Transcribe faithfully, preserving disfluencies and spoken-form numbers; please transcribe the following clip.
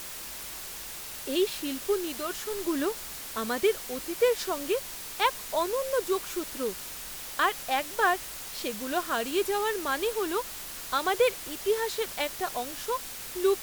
এই শিল্প নিদর্শনগুলো আমাদের অতীতের সঙ্গে এক অনন্য যোগসূত্র, আর একবার সেগুলো হারিয়ে যাওয়ার মানে হল আমাদের ইতিহাসের একটা অংশ লুপ্ত।